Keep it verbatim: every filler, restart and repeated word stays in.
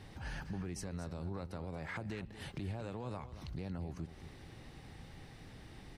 مبرزا ضرورة وضع حد لهذا الوضع، لأنه في